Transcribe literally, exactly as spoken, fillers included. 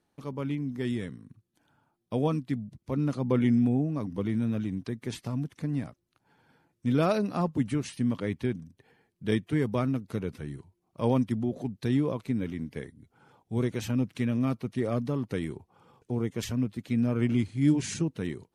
nakabalin gayem. Awan ti pan nakabalin mo, agbalin na nalintag, kastamot kanyak. Nilaang Apo Diyos ti makaited, daytoy abanag kada tayo. Awan ti bukod tayo akin nalintag. Ure kasanot kinangato ti adal tayo. Ure kasanot ti kinarelihiyoso tayo.